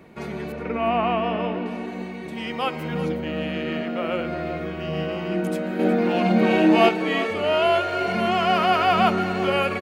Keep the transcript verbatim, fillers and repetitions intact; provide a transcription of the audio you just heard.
Die Frau, die man fürs Leben liebt, nur du hast die Sonne, der